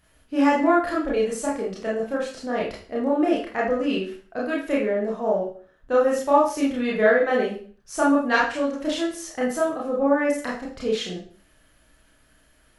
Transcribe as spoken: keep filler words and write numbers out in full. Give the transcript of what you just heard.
He had more company the second than the first night, and will make, I believe, a good figure in the whole, though his faults seem to be very many, some of natural deficience, and some of laborious affectation.